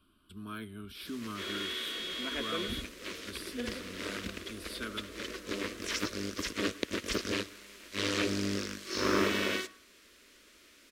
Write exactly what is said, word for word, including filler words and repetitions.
Michael Schumacher's round of the season in nineteen seventy.